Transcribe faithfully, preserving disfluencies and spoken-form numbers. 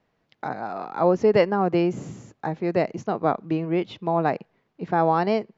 uh I would say that nowadays I feel that it's not about being rich more like if I want it